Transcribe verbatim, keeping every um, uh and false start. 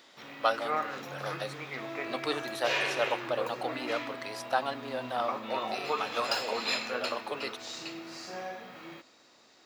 valgan, perdón, es, no puedes utilizar ese arroz para una comida porque es tan almidonado que malogra la comida, pero el arroz con leche